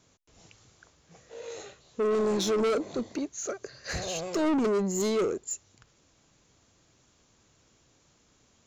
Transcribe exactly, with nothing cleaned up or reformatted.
У меня жена тупица. Что мне делать?